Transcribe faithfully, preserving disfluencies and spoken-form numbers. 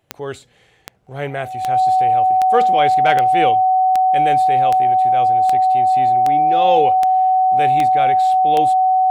Of course, Ryan Matthews has to stay healthy. First of all, he has to get back on the field and then stay healthy in the two thousand sixteen season. We know that he's got explosive